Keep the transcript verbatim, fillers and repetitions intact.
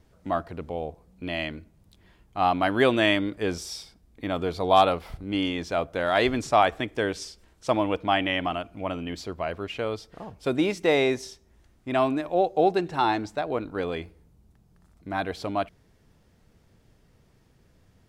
marketable name. Uh, my real name is, you know, there's a lot of me's out there. I even saw, I think there's someone with my name on a, one of the new Survivor shows. Oh. So these days, you know, in the old, olden times, that wouldn't really matter so much.